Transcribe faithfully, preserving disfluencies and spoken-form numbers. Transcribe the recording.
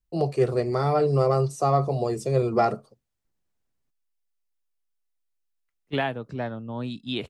como que remaba y no avanzaba como dicen en el barco. Claro, claro, ¿no? Y, y es